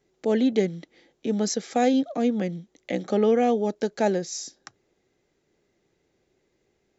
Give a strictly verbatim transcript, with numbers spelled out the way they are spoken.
Polident Emulsying Ointment and Colora Water Colours